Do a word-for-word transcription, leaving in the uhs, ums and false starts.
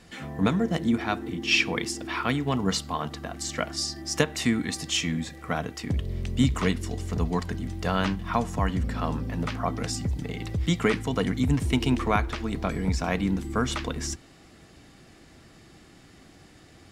Remember that you have a choice of how you want to respond to that stress. Step two is to choose gratitude. Be grateful for the work that you've done, how far you've come, and the progress you've made. Be grateful that you're even thinking proactively about your anxiety in the first place.